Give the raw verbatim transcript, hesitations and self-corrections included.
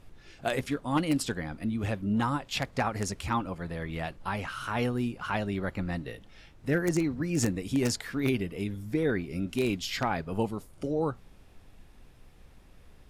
Uh, if you're on Instagram and you have not checked out his account over there yet, I highly, highly recommend it. There is a reason that he has created a very engaged tribe of over four